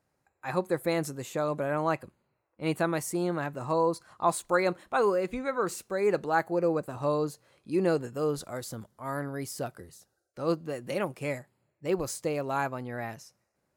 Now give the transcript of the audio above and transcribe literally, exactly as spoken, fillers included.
I hope they're fans of the show, but I don't like them. Anytime I see them, I have the hose. I'll spray them. By the way, if you've ever sprayed a Black Widow with a hose, you know that those are some ornery suckers. Those they don't care. They will stay alive on your ass.